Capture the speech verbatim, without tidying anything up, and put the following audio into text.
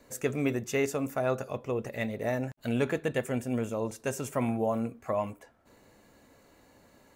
It's given me the JSON file to upload to N eight N, and look at the difference in results. This is from one prompt.